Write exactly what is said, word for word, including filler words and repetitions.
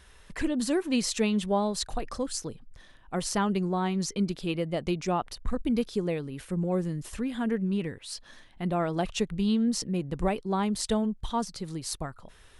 could observe these strange walls quite closely. Our sounding lines indicated that they dropped perpendicularly for more than three hundred meters, and our electric beams made the bright limestone positively sparkle.